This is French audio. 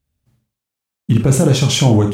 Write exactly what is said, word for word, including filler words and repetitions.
Il passa la chercher en voiture.